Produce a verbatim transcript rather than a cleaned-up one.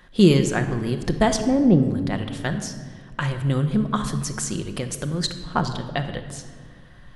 He is, I believe, the best man in England at a defense. I have known him often succeed against the most positive evidence.